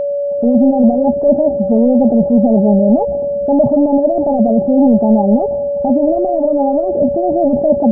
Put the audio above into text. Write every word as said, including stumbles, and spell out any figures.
Mencionar varias cosas que seguro que precisa alguno, ¿no? Como mejor manera para aparecer en mi canal, ¿no? Así que no me lo voy a dar, espero que os guste esta